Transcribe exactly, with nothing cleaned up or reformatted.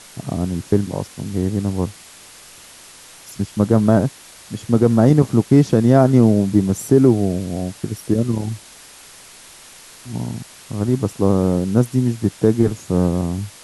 عن الفيلم اصلا جايبينها بره. بس مش مجمع مش مجمعينه في لوكيشن يعني وبيمثلوا كريستيانو. آه، غريب اصلا. الناس دي مش بتتاجر في